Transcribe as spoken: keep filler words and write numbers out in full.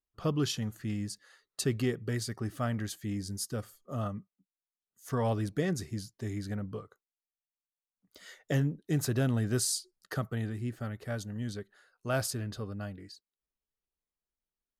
publishing fees to get basically finder's fees and stuff um, for all these bands that he's that he's going to book. And incidentally, this company that he founded, Kasner Music, lasted until the nineties.